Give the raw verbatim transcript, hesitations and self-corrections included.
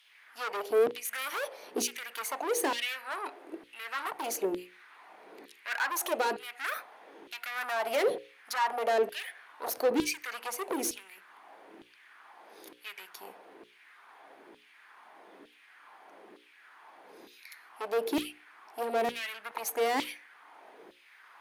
ये देखिए, ये पिस गया है। इसी तरीके से अपने सारे वो मेवा मैं पीस लूंगी। और अब इसके बाद में अपना पका हुआ नारियल जार में डालकर उसको भी इसी तरीके से पीस लूंगी। ये देखिए, ये देखिए ये हमारा नारियल भी पीस गया है।